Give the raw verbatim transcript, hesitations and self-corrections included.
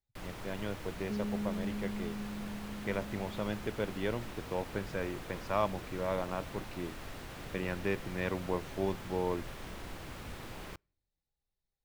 este año después de esa Copa América que, que lastimosamente perdieron, que todos pensé- pensábamos que iba a ganar porque venían de tener un buen fútbol,